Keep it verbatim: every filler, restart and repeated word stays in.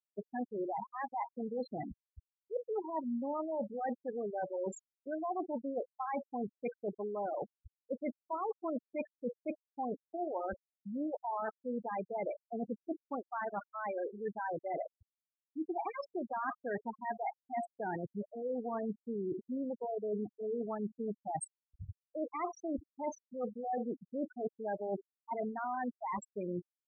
the country that have that condition, if you have normal blood sugar levels, your levels will be at five point six or below. If it's five point six to six point four, you are pre-diabetic. And if it's six point five or higher, you're diabetic. You can ask your doctor to have that test done. It's an A one C, hemoglobin A one C test. It actually tests your blood glucose levels at a non-fasting